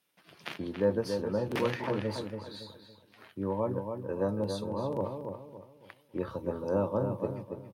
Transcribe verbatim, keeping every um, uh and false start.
Yella d aselmad i wacḥal d aseggas, yuɣal d amaswaḍ, yexdem daɣen deg